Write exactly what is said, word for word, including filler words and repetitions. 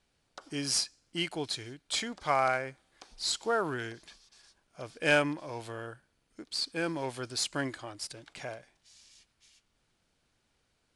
is equal to two pi square root of m over, oops, m over the spring constant, k.